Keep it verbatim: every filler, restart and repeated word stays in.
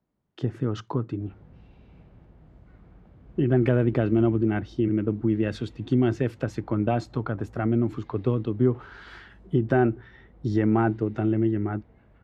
και θεοσκότεινη. Ήταν καταδικασμένο από την αρχή με το που η διασωστική μας έφτασε κοντά στο κατεστραμμένο φουσκωτό, το οποίο ήταν γεμάτο. Όταν λέμε γεμάτο,